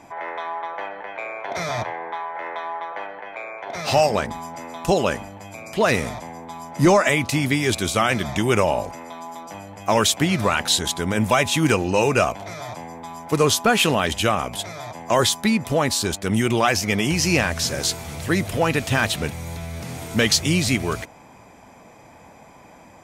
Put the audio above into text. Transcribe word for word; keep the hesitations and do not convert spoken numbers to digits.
Hauling, pulling, playing. Your A T V is designed to do it all. Our Speed Rack system invites you to load up. For those specialized jobs, our Speed Point system, utilizing an easy access, three-point attachment, makes easy work